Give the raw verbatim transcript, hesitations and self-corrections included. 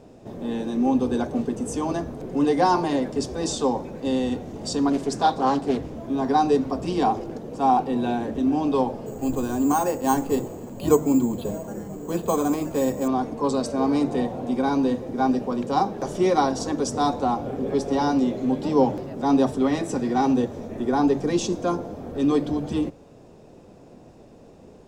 eh, nel mondo della competizione, un legame che spesso eh, si è manifestato anche in una grande empatia tra il, il mondo appunto dell'animale e anche chi lo conduce. Questo veramente è una cosa estremamente di grande, grande qualità. La fiera è sempre stata in questi anni un motivo di grande affluenza, di grande, di grande crescita, e noi tutti